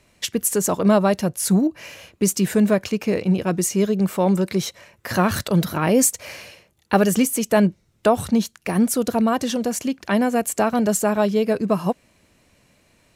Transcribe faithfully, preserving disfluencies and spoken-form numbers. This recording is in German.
spitzt es auch immer weiter zu, bis die Fünfer-Clique in ihrer bisherigen Form wirklich kracht und reißt. Aber das liest sich dann doch nicht ganz so dramatisch und das liegt einerseits daran, dass Sarah Jäger überhaupt